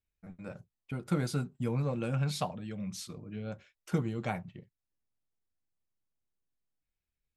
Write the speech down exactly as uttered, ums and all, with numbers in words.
的，就是特别是有那种人很少的游泳池，我觉得特别有感觉。